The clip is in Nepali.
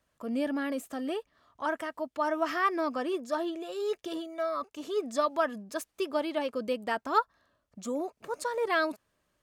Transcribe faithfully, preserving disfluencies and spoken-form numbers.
निर्माण स्थलले अर्काको पर्वाह नगरी जहिल्यै केही न केही जबरजस्ती गरिरहेको देख्दा त झोक पो चलेर आउँछ।